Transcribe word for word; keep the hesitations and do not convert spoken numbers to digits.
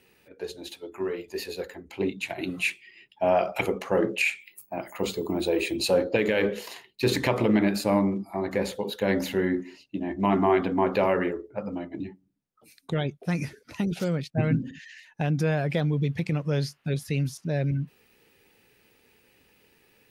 the business to agree this is a complete change uh, of approach uh, across the organisation. So there you go. Just a couple of minutes on, on, I guess, what's going through, you know, my mind and my diary at the moment. Yeah. Great. Thank, thanks very much, Darren. And uh, again, we'll be picking up those those themes. Um,